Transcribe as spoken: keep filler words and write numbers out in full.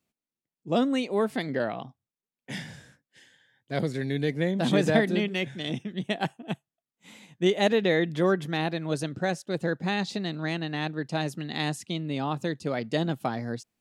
Lonely Orphan Girl. That was her new nickname? That she was adapted? Her new nickname, yeah. The editor, George Madden, was impressed with her passion and ran an advertisement asking the author to identify herself.